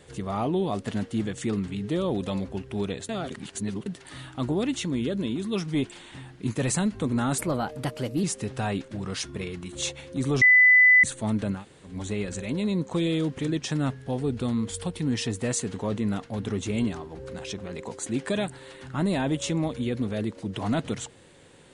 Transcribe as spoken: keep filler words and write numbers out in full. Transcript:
festivalu Alternative film video u Domu kulture, a govorit ćemo i o jednoj izložbi interesantnog naslova. Dakle, vi ste taj Uroš Predić. Izložba iz Fonda Narodnog muzeja Zrenjanin, koja je upriličena povodom sto šezdeset godina od rođenja ovog našeg velikog slikara, a najavit ćemo i jednu veliku donatorsku